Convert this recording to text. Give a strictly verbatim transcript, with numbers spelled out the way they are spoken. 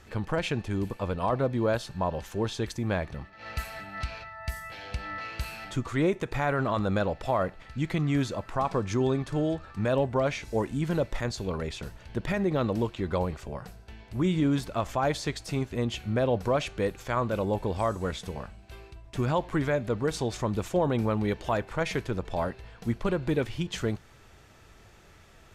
compression tube of an R W S Model four sixty Magnum. To create the pattern on the metal part, you can use a proper jeweling tool, metal brush, or even a pencil eraser, depending on the look you're going for. We used a five sixteenths inch metal brush bit found at a local hardware store. To help prevent the bristles from deforming when we apply pressure to the part, we put a bit of heat shrink